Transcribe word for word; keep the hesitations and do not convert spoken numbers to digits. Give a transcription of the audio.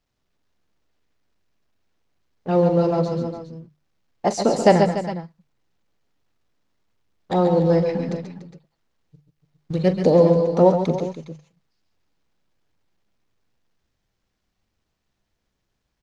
اه والله العظيم. أسوأ سنة. اه والله الحمد لله. بجد اه توتر.